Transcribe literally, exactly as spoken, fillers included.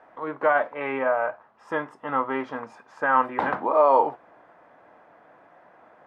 we've got a uh, Synth Innovations sound unit. Whoa!